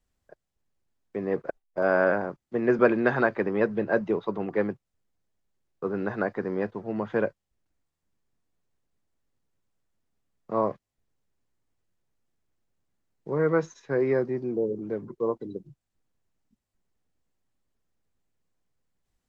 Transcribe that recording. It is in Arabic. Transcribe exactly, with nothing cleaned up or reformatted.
بنبقى آه بالنسبة لان احنا اكاديميات بنأدي قصادهم جامد، قصاد ان احنا اكاديميات وهما فرق. اه وبس هي دي ال- البطولات اللي